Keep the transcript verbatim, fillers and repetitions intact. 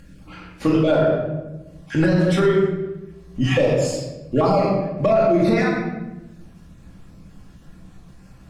for the better. Isn't that the truth? Yes. Right? But we can't